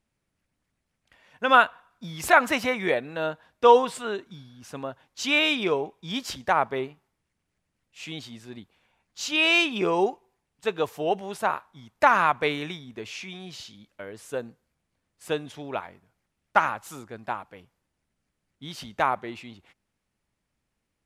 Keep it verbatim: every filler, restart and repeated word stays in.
那么以上这些缘呢，都是以什么？皆由以起大悲熏习之力，皆由这个佛菩萨以大悲力的熏习而生，生出来的大智跟大悲，以起大悲熏习。